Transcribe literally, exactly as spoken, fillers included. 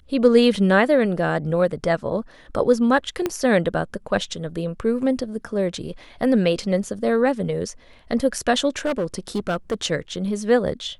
He believed neither in God nor the devil, but was much concerned about the question of the improvement of the clergy and the maintenance of their revenues, and took special trouble to keep up the church in his village.